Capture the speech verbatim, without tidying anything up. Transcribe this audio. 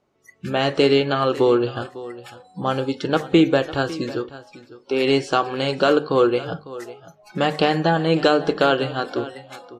मैं तेरे नाल बोल रहा, मन विच नप्पी बैठा सी जो, तेरे सामने गल खोल रहा। मैं कहंदा नहीं गलत कर रहा तू,